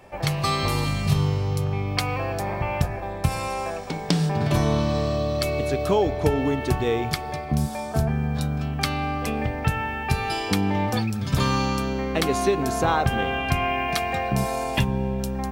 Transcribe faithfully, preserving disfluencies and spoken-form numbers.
It's a cold, cold winter day. And you're sitting beside me.